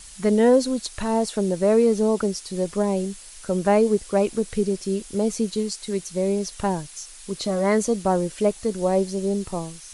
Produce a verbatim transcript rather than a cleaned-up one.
The nerves which pass from the various organs to the brain convey with great rapidity messages to its various parts, which are answered by reflected waves of impulse.